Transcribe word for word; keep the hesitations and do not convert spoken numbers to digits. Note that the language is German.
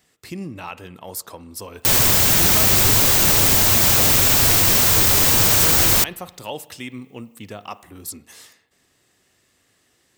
Pinnnadeln auskommen soll. Einfach draufkleben und wieder ablösen.